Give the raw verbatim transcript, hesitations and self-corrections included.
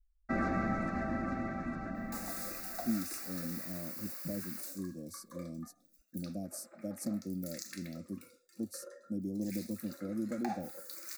peace and uh, his presence through this. And, you know, that's that's something that, you know, I think looks maybe a little bit different for everybody, but